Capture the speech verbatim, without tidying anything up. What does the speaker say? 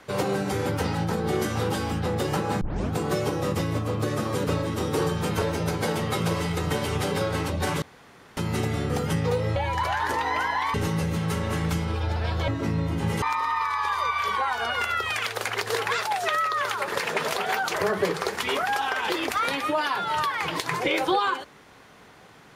Perfect. B flat. B flat. B flat.